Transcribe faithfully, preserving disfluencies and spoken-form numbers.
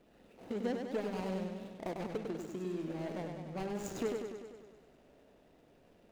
So that guy, uh, nothing to see, right? And one straight